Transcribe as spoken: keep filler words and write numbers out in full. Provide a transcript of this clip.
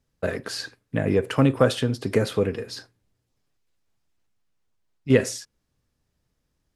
legs. Now you have twenty questions to guess what it is. Yes.